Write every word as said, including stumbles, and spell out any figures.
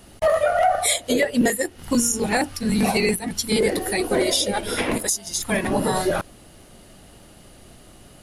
Iyo imaze kuzura tuyohereza mu kirere tukayikoresha twifashishije ikoranabuhanga.